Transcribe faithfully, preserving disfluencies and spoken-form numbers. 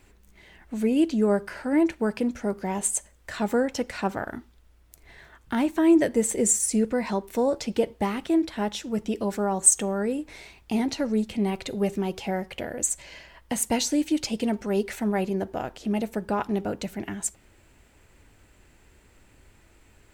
Read your current work in progress cover to cover. I find that this is super helpful to get back in touch with the overall story and to reconnect with my characters, especially if you've taken a break from writing the book. You might have forgotten about different aspects.